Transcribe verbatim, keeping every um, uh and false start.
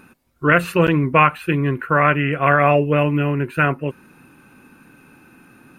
Wrestling, boxing, and karate are all well-known examples.